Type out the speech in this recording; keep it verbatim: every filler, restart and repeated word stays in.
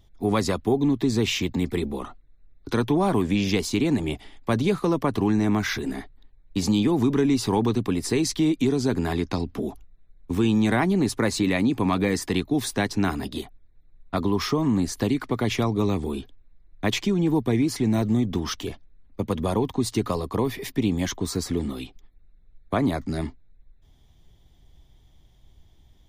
увозя погнутый защитный прибор. К тротуару, визжа сиренами, подъехала патрульная машина. Из нее выбрались роботы-полицейские и разогнали толпу. «Вы не ранены?» — спросили они, помогая старику встать на ноги. Оглушенный, старик покачал головой. Очки у него повисли на одной дужке. По подбородку стекала кровь вперемешку со слюной. «Понятно».